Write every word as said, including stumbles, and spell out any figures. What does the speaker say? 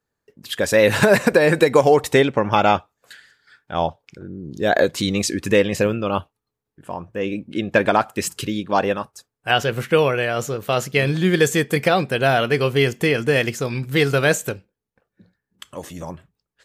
ska jag säga, det, det går hårt till på de här ja, tidningsutdelningsrundorna. Fan, det är intergalaktiskt krig varje natt. Alltså jag förstår det, alltså fasiken Luleå sitter kanter där och det går vilt till, det är liksom vilda västern. Åh oh, fy fan.